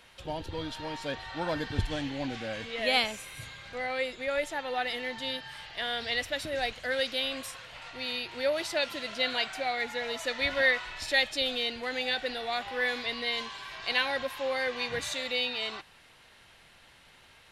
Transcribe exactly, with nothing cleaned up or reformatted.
Responsibility this morning, say we're going to get this thing going today. Yes. yes. We're always, we always have a lot of energy, um, and especially like early games, we, we always show up to the gym like two hours early. So we were stretching and warming up in the locker room, and then an hour before we were shooting, and